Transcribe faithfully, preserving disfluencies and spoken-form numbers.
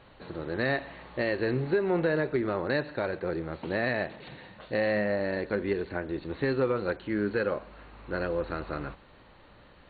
ですのでね、えー、全然問題なく今もね使われておりますね。えー、これ ビーエルさんじゅういち の製造番号がきゅうゼロななごさんさんなな